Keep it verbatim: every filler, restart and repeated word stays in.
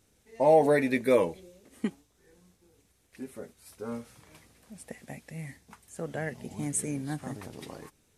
all ready to go. Different stuff. What's that back there? So dark you can't see nothing.